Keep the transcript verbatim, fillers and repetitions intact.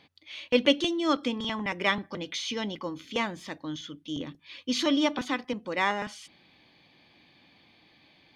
El pequeño tenía una gran conexión y confianza con su tía y solía pasar temporadas